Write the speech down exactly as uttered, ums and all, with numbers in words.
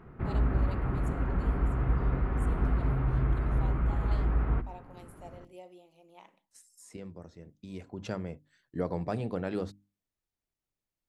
para poder comenzar el día. Siento que, que me falta algo para comenzar el día bien genial. cien por ciento. Y escúchame, lo acompañen con algo